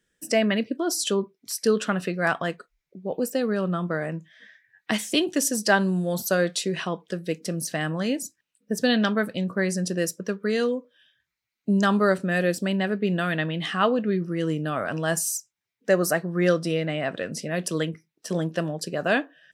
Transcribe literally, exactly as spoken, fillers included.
Today, many people are still still trying to figure out, like, what was their real number? And I think this is done more so to help the victims' families. There's been a number of inquiries into this, but the real number of murders may never be known. I mean, how would we really know unless there was like real D N A evidence, you know, to link to link them all together?